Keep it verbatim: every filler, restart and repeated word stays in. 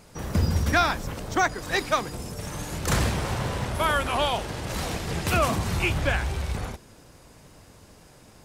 Guys, trackers incoming! Fire in the hole! Ugh, eat that!